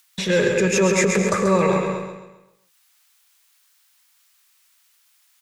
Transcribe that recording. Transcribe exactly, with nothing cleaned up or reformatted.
是就只有去补课了。